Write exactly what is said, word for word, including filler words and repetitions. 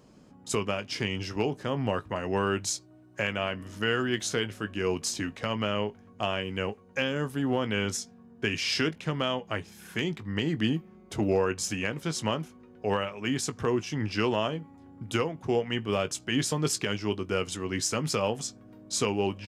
So that change will come, mark my words, and I'm very excited for guilds to come out. I know everyone is. They should come out, I think, maybe towards the end of this month, or at least approaching July. Don't quote me, but that's based on the schedule the devs release themselves. So we'll